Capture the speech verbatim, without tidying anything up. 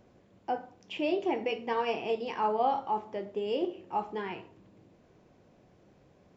a train can break down at any hour of the day of night